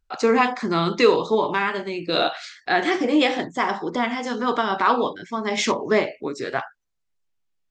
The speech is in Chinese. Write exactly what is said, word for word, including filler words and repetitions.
就是他可能对我和我妈的那个，呃，他肯定也很在乎，但是他就没有办法把我们放在首位，我觉得。